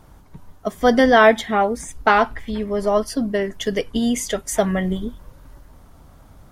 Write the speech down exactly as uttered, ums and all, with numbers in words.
A further large house, Park View, was also built to the east of Summerlee.